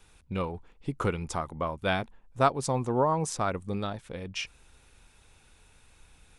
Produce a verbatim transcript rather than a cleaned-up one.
No, he couldn't talk about that. That was on the wrong side of the knife edge.